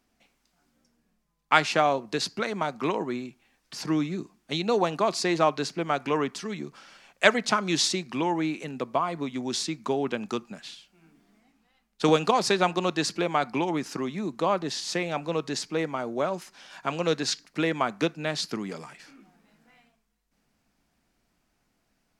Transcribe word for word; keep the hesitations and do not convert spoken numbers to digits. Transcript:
I shall display my glory through you. And you know, when God says, I'll display my glory through you, every time you see glory in the Bible, you will see gold and goodness. So when God says, I'm going to display my glory through you, God is saying, I'm going to display my wealth. I'm going to display my goodness through your life.